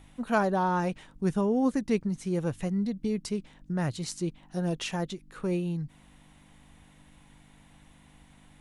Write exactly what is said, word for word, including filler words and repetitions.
cried I, with all the dignity of offended beauty, majesty, and a tragic queen.